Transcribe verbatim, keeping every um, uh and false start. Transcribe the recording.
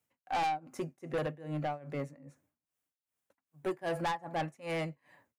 um, to, to build a billion dollar business. Because nine times out of ten,